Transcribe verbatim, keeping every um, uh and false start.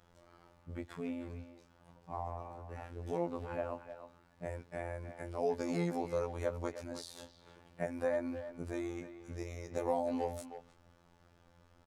between uh, the world of hell and, and, and all the evil that we have witnessed, and then the, the, the realm of